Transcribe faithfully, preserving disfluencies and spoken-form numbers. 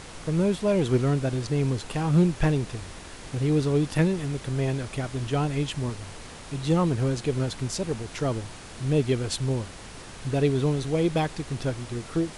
From those letters we learned that his name was Calhoun Pennington, that he was a lieutenant in the command of Captain John H. Morgan, a gentleman who has given us considerable trouble and may give us more, and that he was on his way back to Kentucky to recruit